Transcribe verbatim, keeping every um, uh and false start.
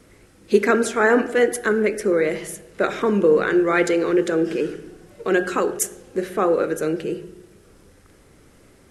He comes triumphant and victorious, but humble and riding on a donkey, on a colt, the foal of a donkey.